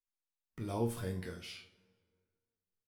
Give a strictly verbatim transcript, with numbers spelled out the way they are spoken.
Blaufränkisch.